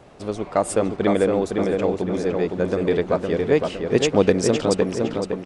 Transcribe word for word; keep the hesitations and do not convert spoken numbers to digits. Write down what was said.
Ați văzut ca să în primele nouăsprezece autobuze vechi le dăm direct la fier vechi, deci modernizăm, transformăm, transformăm.